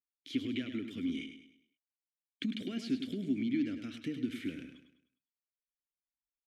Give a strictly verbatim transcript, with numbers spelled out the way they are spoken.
Qui regarde le premier? Tous trois se trouvent au milieu d'un parterre de fleurs.